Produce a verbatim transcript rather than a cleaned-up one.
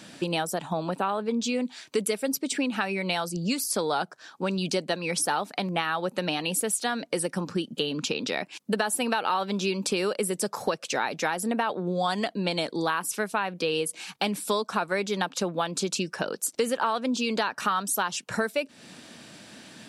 nails at home with Olive and June, the difference between how your nails used to look when you did them yourself and now with the Mani system is a complete game changer. The best thing about Olive and June too is it's a quick dry. Dries in about one minute, lasts for five days, and full coverage in up to one to two coats. Visit olive and june dot com slash perfect.